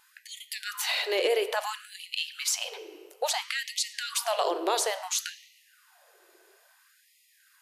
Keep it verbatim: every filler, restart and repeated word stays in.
ne eri tavoin muihin ihmisiin. Usein käytöksen taustalla on masennusta,